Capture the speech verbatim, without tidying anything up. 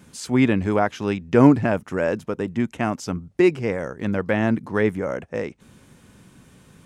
Sweden who actually don't have dreads, but they do count some big hair in their band Graveyard. Hey.